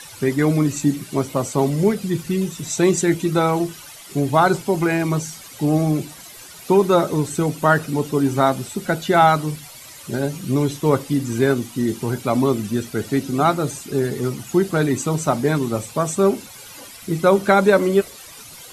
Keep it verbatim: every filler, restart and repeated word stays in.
Peguei um município com uma situação muito difícil, sem certidão, com vários problemas, com todo o seu parque motorizado sucateado, né? Não estou aqui dizendo que estou reclamando de ex-prefeito, nada, eu fui para a eleição sabendo da situação, então cabe a mim